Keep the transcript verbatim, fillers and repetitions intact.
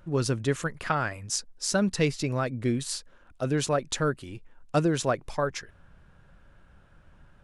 was of different kinds, some tasting like goose, others like turkey, others like partridge.